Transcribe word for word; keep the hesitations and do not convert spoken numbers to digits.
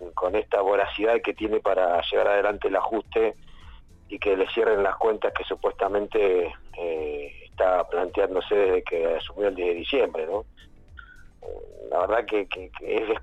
con esta voracidad que tiene para llevar adelante el ajuste y que le cierren las cuentas que supuestamente eh, está planteándose desde que asumió el diez de diciembre, ¿no? La verdad que, que, que es